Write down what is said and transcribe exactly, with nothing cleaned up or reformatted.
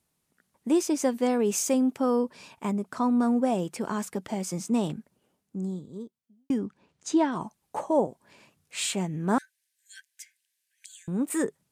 This is a very simple and common way to ask a person's name. 你 you 叫 call 什么 what 名字